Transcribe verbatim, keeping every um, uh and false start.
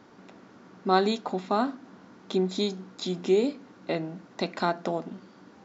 Maili Kofta Kimchi Jjigae and Tekkadon